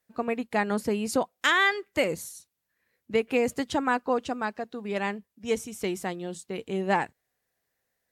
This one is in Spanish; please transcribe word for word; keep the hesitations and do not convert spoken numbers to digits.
americano se hizo antes de que este chamaco o chamaca tuvieran dieciséis años de edad.